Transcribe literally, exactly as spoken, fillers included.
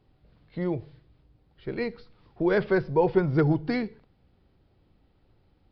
Q של X הוא אפס באופן זהותי